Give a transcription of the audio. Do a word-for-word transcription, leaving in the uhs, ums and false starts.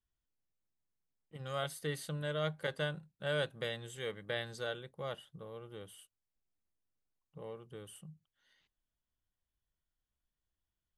Üniversite isimleri hakikaten evet benziyor. Bir benzerlik var. Doğru diyorsun. Doğru diyorsun.